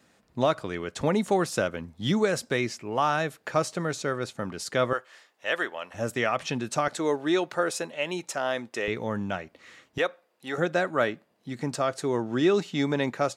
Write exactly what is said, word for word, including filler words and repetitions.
Luckily, with twenty-four seven U S-based live customer service from Discover, everyone has the option to talk to a real person anytime, day or night. Yep, you heard that right. You can talk to a real human in customer